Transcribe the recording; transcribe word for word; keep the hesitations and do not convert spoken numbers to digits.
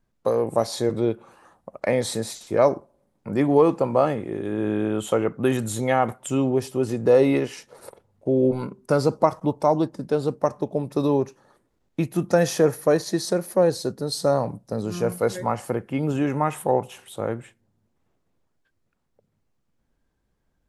pá, vai ser é essencial. Digo eu também, eh, ou seja, podes desenhar tu as tuas ideias, com, tens a parte do tablet e tens a parte do computador. E tu tens Surface e Surface, atenção, tens os Ah, Surface ok. mais fraquinhos e os mais fortes, percebes?